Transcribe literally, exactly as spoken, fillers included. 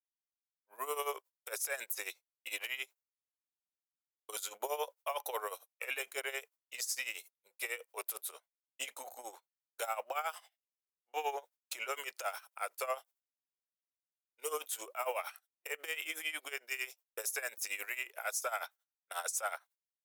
ruo pesentị iri ozugbo ọ kụrụ elekere isii nke ụtụtụ. Ikuku ga-agba bụ kilomita atọ n'otu awa ebe ihu igwe dị pesentị iri asaa na asaa.